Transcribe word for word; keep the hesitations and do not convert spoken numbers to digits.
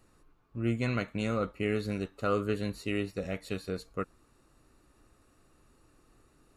Regan MacNeil appears in the television series "The Exorcist" portraying